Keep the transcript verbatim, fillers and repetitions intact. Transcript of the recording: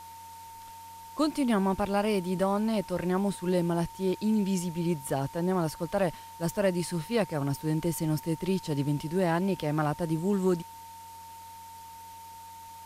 Continuiamo a parlare di donne e torniamo sulle malattie invisibilizzate. Andiamo ad ascoltare la storia di Sofia, che è una studentessa in ostetricia di ventidue anni che è malata di vulvo